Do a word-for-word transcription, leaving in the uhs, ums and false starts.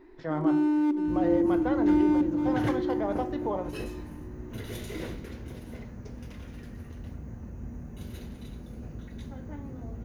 מתן, אני זוכר נכון, יש לך גם אתה סיפור על הנושא.